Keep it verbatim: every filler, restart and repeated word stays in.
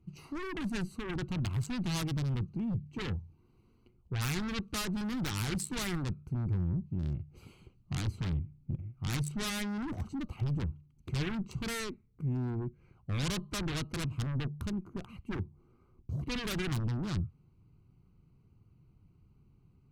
추어맛에서 오히려 더 맛을 더하게 되는 것들이 있죠. 와인으로 따지면 아이스 와인 같은 경우, 네. 아이스 와인. 네. 아이스 와인은 훨씬 더 달죠. 겨울철에 그 얼었다 녹았다가 반복한 그 아주 포도를 가지고 만들면